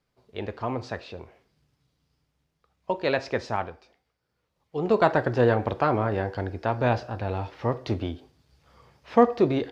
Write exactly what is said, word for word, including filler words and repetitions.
in the comment section. Oke, let's get started. Untuk kata kerja yang pertama yang akan kita bahas adalah verb to be. Verb to be